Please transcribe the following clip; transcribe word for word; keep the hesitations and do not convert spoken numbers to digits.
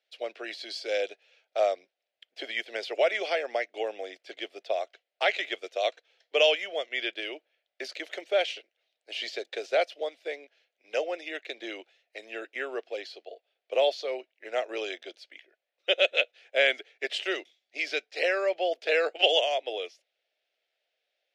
It's one priest who said um, to the youth minister, why do you hire Mike Gormley to give the talk? I could give the talk, but all you want me to do is give confession. And she said, because that's one thing no one here can do, and you're irreplaceable. But also, you're not really a good speaker. And it's true. He's a terrible, terrible homilist.